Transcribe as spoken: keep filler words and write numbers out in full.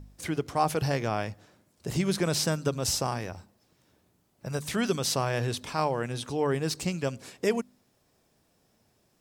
through the prophet Haggai that he was going to send the Messiah. And that through the Messiah, his power and his glory and his kingdom, it would